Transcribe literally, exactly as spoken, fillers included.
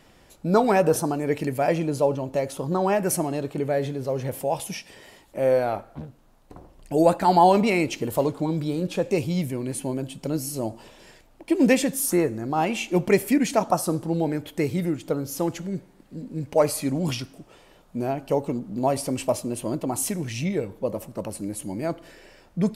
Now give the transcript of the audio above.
Não é dessa maneira que ele vai agilizar o John Textor, não é dessa maneira que ele vai agilizar os reforços, é, ou acalmar o ambiente, que ele falou que o ambiente é terrível nesse momento de transição. O que não deixa de ser, né? Mas eu prefiro estar passando por um momento terrível de transição, tipo um, um pós-cirúrgico, né? Que é o que nós estamos passando nesse momento, é uma cirurgia que o Botafogo está passando nesse momento, do